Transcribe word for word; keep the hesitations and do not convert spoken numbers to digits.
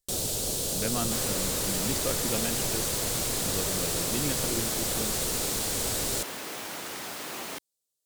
Wenn man äh, nicht so aktiver Mensch ist, dann sollte man weniger Kalorien zuführen.